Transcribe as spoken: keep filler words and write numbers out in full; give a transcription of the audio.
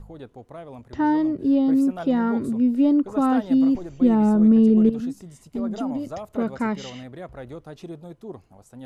Tan Yang, Vivian Kwahi Thia Mei Ling, and Judith Prakash.